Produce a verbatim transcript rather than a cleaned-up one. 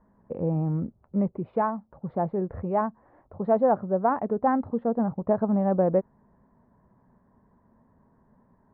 נטישה, תחושה של דחייה, תחושה של אכזבה. את אותן תחושות אנחנו תכף נראה בהיבט